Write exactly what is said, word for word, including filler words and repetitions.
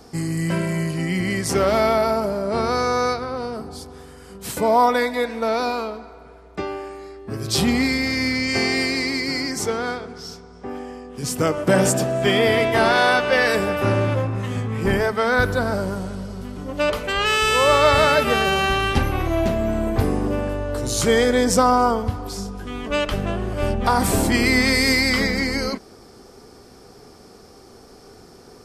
Jesus, falling in love with Jesus is the best thing I've ever, ever done. Oh yeah, 'cause in his arms I feel